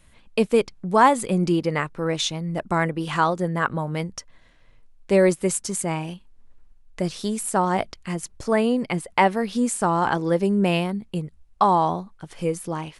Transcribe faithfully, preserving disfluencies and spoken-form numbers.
If it was indeed an apparition that Barnaby held in that moment, there is this to say, that he saw it as plain as ever he saw a living man in all of his life.